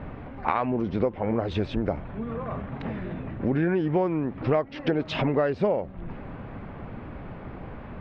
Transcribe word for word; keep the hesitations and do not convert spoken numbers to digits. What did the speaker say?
아무르지도 방문하셨습니다. 우리는 이번 군악축전에 참가해서